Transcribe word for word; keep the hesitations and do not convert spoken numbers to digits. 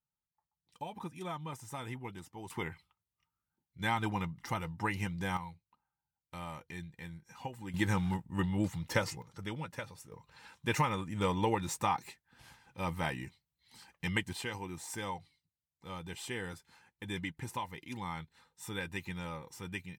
All because Elon Musk decided he wanted to expose Twitter. Now they want to try to bring him down uh, and and hopefully get him removed from Tesla, because they want Tesla still. They're trying to you know lower the stock uh, value and make the shareholders sell uh, their shares and then be pissed off at Elon so that they can uh, so that they can